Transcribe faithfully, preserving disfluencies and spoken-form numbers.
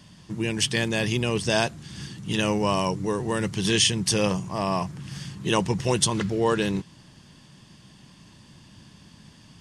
We understand that. He knows that. You know, uh, we're we're in a position to, uh, you know, put points on the board and.